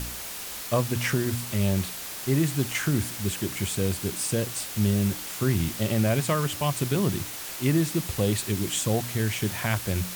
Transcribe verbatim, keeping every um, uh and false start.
of the truth, and it is the truth, the scripture says, that sets men free, and that is our responsibility. It is the place at which soul care should happen